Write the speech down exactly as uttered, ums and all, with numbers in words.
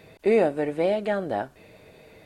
övervägande